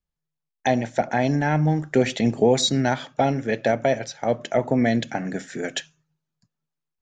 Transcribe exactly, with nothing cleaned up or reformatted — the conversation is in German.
Eine Vereinnahmung durch den großen Nachbarn wird dabei als Hauptargument angeführt.